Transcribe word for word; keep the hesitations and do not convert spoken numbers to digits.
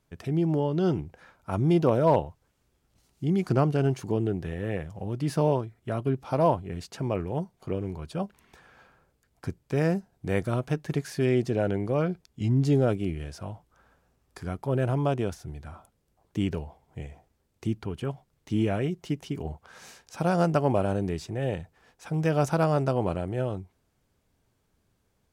데미 무어는 안 믿어요. 이미 그 남자는 죽었는데 어디서 약을 팔어? 예, 시쳇말로 그러는 거죠. 그때 내가 패트릭 스웨이즈라는 걸 인증하기 위해서 그가 꺼낸 한마디였습니다. 디도, 예, 디토죠. 디 아이 티 티 오. 사랑한다고 말하는 대신에 상대가 사랑한다고 말하면